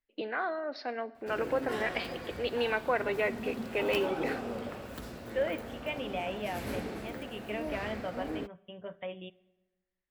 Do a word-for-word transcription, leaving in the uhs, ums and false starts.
y nada, o sea, no, no lo puedo terminar, es que ni, ni me acuerdo ya que, que leí. Yo de chica ni leía, o sea, imagínate que creo que ahora en total tengo cinco o seis libros.